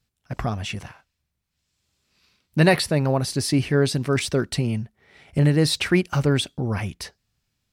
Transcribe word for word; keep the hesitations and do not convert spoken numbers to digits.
I promise you that. The next thing I want us to see here is in verse thirteen, and it is treat others right.